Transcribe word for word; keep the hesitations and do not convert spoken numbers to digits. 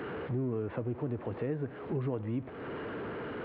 Nous euh, fabriquons des prothèses aujourd'hui